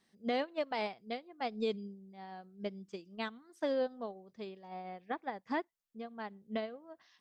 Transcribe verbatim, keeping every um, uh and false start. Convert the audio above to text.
Nếu như mà nếu như mà nhìn ờ, mình chỉ ngắm sương mù thì là rất là thích, nhưng mà nếu